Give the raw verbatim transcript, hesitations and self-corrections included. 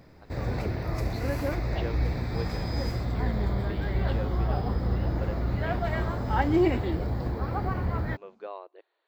아니. of God.